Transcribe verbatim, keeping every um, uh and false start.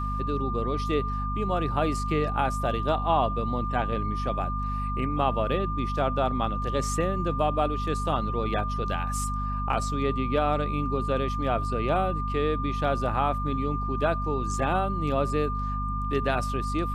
رو به رشد بیماری هایی است که از طریق آب منتقل می شود. این موارد بیشتر در مناطق سند و بلوچستان رؤیت شده است. از سوی دیگر این گزارش می افزاید که بیش از هفت میلیون کودک و زن نیاز به دسترسی